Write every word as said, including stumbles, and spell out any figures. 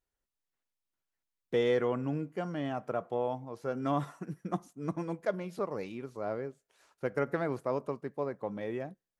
pero nunca me atrapó, o sea, no, no, no, nunca me hizo reír, ¿sabes? O sea, creo que me gustaba otro tipo de comedia.